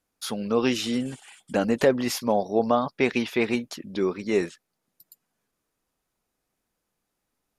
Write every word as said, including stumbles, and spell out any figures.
son origine d'un établissement romain périphérique de Riez.